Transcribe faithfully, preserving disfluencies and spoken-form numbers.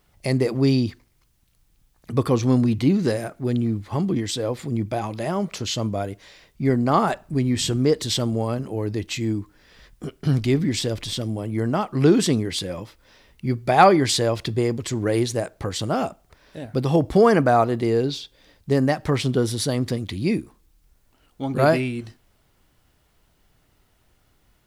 And that we, because when we do that, when you humble yourself, when you bow down to somebody, you're not, when you submit to someone or that you give yourself to someone, you're not losing yourself. You bow yourself to be able to raise that person up. Yeah. But the whole point about it is then that person does the same thing to you. One good right? deed